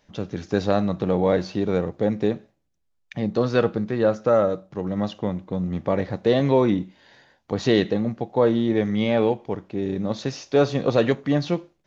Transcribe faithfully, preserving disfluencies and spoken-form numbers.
mucha tristeza, no te lo voy a decir de repente. Entonces de repente ya hasta problemas con, con mi pareja tengo y pues sí, tengo un poco ahí de miedo porque no sé si estoy haciendo, o sea, yo pienso